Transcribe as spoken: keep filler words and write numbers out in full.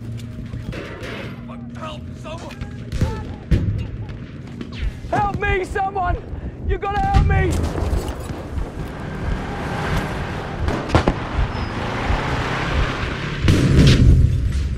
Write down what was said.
Help someone! Help me, someone! You gotta help me!